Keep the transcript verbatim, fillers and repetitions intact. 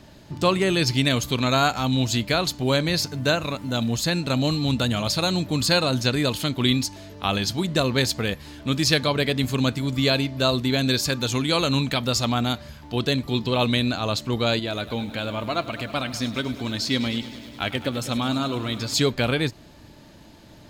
Tòlia i les Guineus tornarà a musicar els poemes de, de mossèn Ramon Muntanyola. Serà en un concert al Jardí dels Francolins a les vuit del vespre. Notícia que obre aquest informatiu diari del divendres set de juliol en un cap de setmana potent culturalment a l'Espluga i a la Conca de Barberà, perquè, per exemple, com coneixíem ahir, aquest cap de setmana l'organització Carreres